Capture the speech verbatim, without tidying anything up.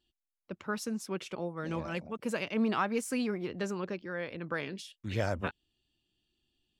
the person switched over. No, yeah. like, what? Because I, I mean, obviously, you're, it doesn't look like you're in a branch. Yeah. But